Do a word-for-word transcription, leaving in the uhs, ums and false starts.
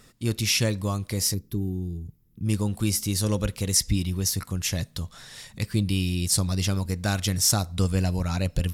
io ti scelgo anche se tu mi conquisti solo perché respiri, questo è il concetto. E quindi insomma diciamo che Dargen sa dove lavorare per